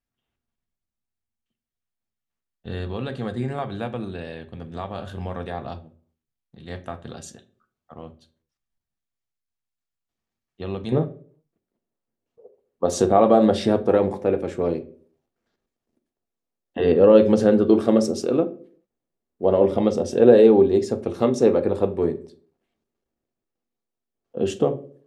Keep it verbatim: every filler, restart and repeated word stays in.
أه بقول لك لما تيجي نلعب اللعبة اللي كنا بنلعبها آخر مرة دي على القهوة، اللي هي بتاعة الأسئلة. قرارات. يلا بينا. بس تعالى بقى نمشيها بطريقة مختلفة شوية. أه، ايه رأيك مثلا انت تقول خمس أسئلة وانا اقول خمس أسئلة، ايه واللي يكسب في الخمسة يبقى كده خد بوينت. قشطة.